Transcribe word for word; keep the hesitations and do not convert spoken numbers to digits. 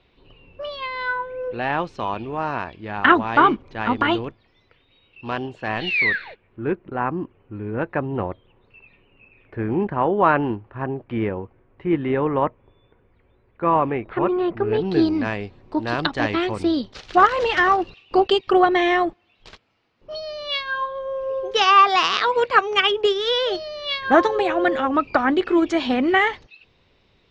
แล้วสอนว่าอย่าไว้ใจมนุษย์มันแสนสุดลึกล้ำเหลือกำหนดถึงเถาวัลย์พันเกี่ยวที่เลี้ยวรถก็ไม่คดเหมือนหนึ่งในน้ำใจคนว้ายไม่เอากุ๊กกิ๊กกลัวแมวแย่แล้วทำไงดีเราต้องไม่เอามันออกมาก่อนที่ครูจะเห็นนะ